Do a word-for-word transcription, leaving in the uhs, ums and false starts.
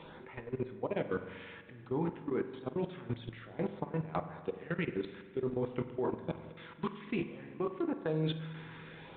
pens, whatever, and go through it several times and try to find out the areas that are most important to them. Look for the, look for the things